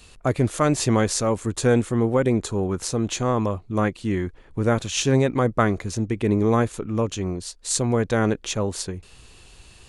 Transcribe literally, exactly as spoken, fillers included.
I can fancy myself returned from a wedding tour with some charmer, like you, without a shilling at my banker's and beginning life at lodgings, somewhere down at Chelsea.